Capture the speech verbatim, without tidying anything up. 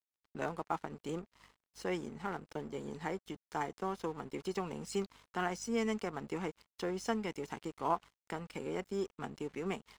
兩個百分點。雖然克林頓仍然喺絕大多數民調之中領先，但係 C N N 嘅民調係最新嘅調查結果。近期嘅一啲民調表明，